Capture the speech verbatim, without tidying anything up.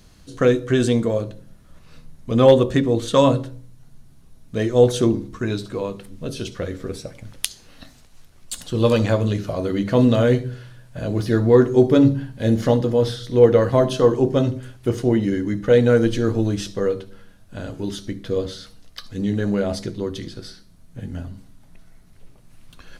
praising God. When all the people saw it, they also praised God. Let's just pray for a second. So, loving Heavenly Father, we come now uh, with your word open in front of us. Lord, our hearts are open before you. We pray now that your Holy Spirit uh, will speak to us. In your name we ask it, Lord Jesus. Amen.